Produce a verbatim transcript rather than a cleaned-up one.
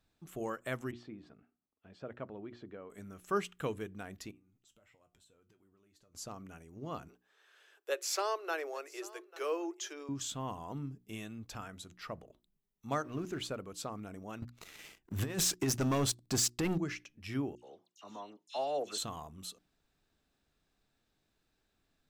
for every season. I said a couple of weeks ago in the first COVID nineteen special episode that we released on Psalm ninety-one that Psalm ninety-one is the go-to psalm in times of trouble. Martin Luther said about Psalm ninety-one, "This is the most distinguished jewel among all the psalms